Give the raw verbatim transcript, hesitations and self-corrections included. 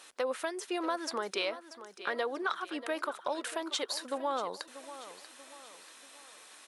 They were friends of your mother's, my dear, and I would not have you break off old friendships for the world.